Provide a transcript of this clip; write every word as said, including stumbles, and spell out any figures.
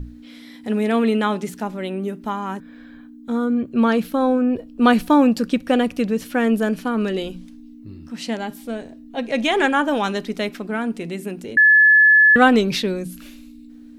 And we're only now discovering new paths. Um, my phone, my phone to keep connected with friends and family. Mm. Gosh, yeah, that's uh, again another one that we take for granted, isn't it? Running shoes.